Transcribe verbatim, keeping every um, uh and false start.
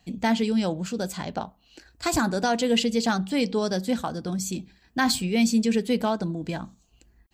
但是拥有无数的财宝。他想得到这个世界上最多的最好的东西，那许愿心就是最高的目标。